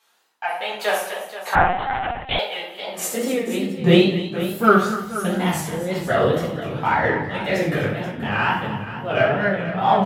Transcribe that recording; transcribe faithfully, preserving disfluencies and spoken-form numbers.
I think just to kind of institute the, the, the first semester is relatively hard. Like there's a good amount of math and whatever. And all